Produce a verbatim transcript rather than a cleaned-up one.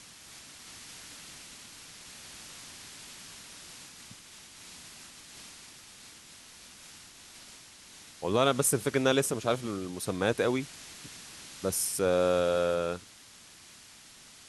والله انا بس الفكره ان انا لسه مش عارف المسميات قوي. بس آه